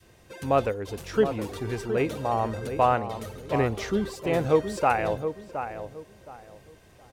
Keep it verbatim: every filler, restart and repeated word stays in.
Mother is a tribute to his late mom, Bonnie, and in true Stanhope style.